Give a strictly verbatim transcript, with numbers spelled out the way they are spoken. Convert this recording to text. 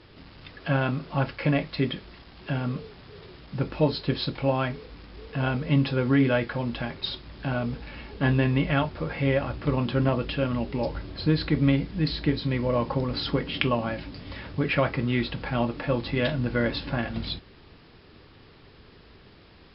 um, I've connected um, the positive supply um, into the relay contacts, um, and then the output here I put onto another terminal block. So this give me this gives me what I'll call a switched live, which I can use to power the Peltier and the various fans.